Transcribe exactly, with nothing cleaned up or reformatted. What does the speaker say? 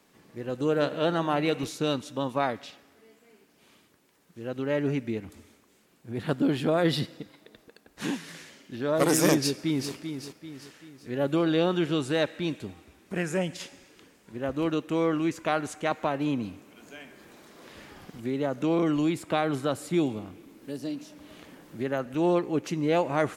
Vereadora Ana Maria dos Santos, Banvarte. Vereador Hélio Ribeiro. Vereador Jorge. Jorge Presente. Pinto. Pinto, Pinto, Pinto. Vereador Leandro José Pinto. Presente. Vereador doutor Luiz Carlos Chiaparini. Presente. Vereador Luiz Carlos da Silva. Presente. Vereador Otiniel Harf